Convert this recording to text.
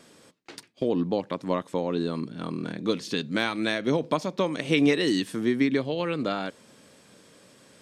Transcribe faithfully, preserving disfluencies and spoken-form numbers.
hållbart att vara kvar i en, en guldstrid. Men eh, vi hoppas att de hänger i, för vi vill ju ha den där